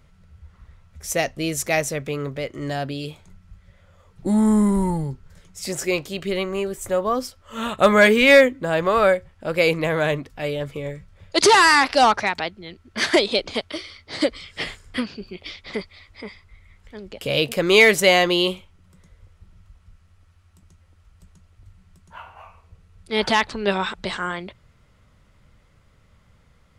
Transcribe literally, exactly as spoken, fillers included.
Except these guys are being a bit nubby. Ooh. He's just gonna keep hitting me with snowballs. I'm right here. Nine more. Okay, never mind. I am here. Attack! Oh crap! I didn't. I hit it. Okay, come here, Zammy. An attack from the behind.